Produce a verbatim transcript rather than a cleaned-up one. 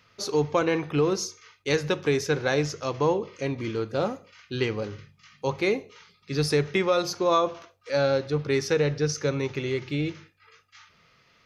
open and close as the pressure rise above and below the level. Okay okay? कि जो safety valves को आप जो pressure adjust करने के लिए कि